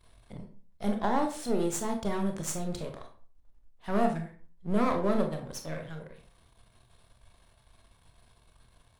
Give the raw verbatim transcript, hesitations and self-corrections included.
and, and all three sat down at the same table. However, not one of them was very hungry.